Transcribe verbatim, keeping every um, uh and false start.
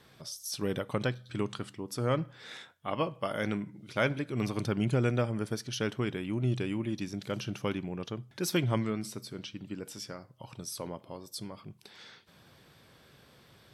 Das Radar Contact, Pilot trifft Lotse hören. Aber bei einem kleinen Blick in unseren Terminkalender haben wir festgestellt, hui, der Juni, der Juli, die sind ganz schön voll, die Monate. Deswegen haben wir uns dazu entschieden, wie letztes Jahr auch eine Sommerpause zu machen.